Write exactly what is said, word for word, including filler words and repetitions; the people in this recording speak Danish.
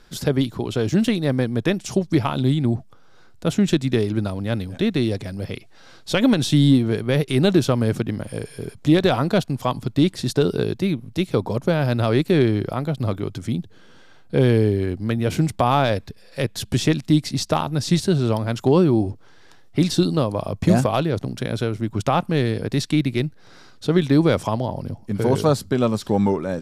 tage V K. Så jeg synes egentlig, at med, med den trup, vi har lige nu, der synes jeg, at de der elleve navne, jeg nævnte, ja. det er det, jeg gerne vil have. Så kan man sige, hvad ender det så med? Fordi, øh, bliver det Ankersen frem for Dix i stedet? Det, det kan jo godt være. Han har jo ikke, Ankersen har gjort det fint. Øh, men jeg synes bare, at, at specielt Dix i starten af sidste sæson, han scorede jo hele tiden og var pivfarlig ja. og sådan nogle ting. Altså hvis vi kunne starte med, at det skete igen, så ville det jo være fremragende. Jo. En forsvarsspiller, der scorer mål, er